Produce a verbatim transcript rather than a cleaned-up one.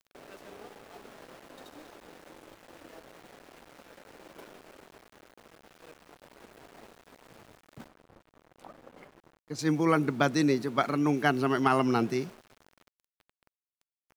Kesimpulan debat ini coba renungkan sampai malam nanti.